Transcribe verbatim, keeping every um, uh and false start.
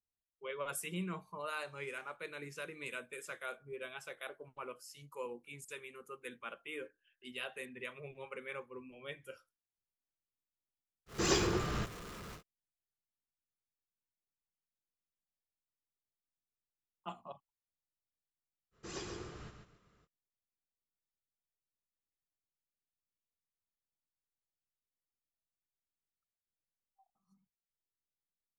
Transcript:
Juego así, no joda, nos irán a penalizar y me irán, te sacar, me irán a sacar como a los cinco o quince minutos del partido y ya tendríamos un hombre menos por un momento.